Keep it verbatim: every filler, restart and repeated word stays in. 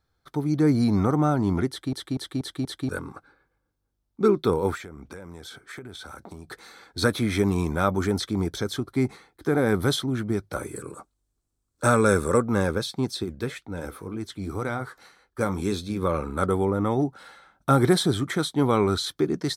odpovídají normálním lidským lidem. Byl to ovšem téměř šedesátník, zatížený náboženskými předsudky, které ve službě tajil. Ale v rodné vesnici Deštné v Orlických horách, kam jezdíval na dovolenou a kde se zúčastňoval spiritistických